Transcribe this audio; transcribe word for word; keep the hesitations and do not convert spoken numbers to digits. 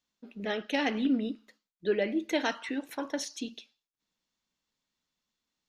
d'un cas limite de la littérature fantastique.